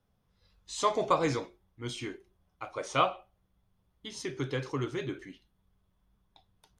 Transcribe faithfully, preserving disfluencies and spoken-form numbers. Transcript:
Sans comparaison, monsieur, après ça, il s'est peut-être levé depuis.